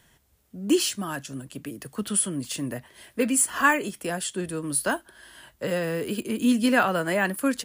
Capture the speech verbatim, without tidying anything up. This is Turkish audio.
diş macunu gibiydi kutusunun içinde ve biz her ihtiyaç duyduğumuzda e, ilgili alana yani fırça